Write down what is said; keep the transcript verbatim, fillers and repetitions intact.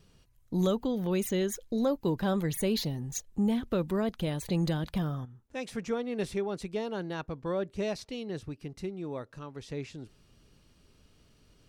Local voices, local conversations. Napa Broadcasting dot com. Thanks for joining us here once again on Napa Broadcasting as we continue our conversations.